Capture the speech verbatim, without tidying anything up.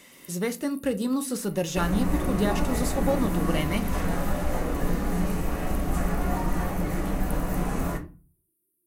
Известен предимно със съдържание, подходящо за свободното време,